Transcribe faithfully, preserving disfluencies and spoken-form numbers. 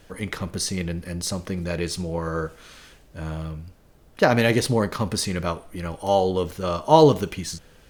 encompassing and, and something that is more, um, yeah, I mean, I guess more encompassing about, you know, all of the all of the pieces.